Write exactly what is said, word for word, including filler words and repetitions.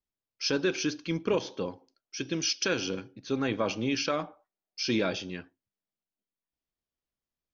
Przede wszystkim prosto, przy tym szczerze i co najważniejsza, przyjaźnie.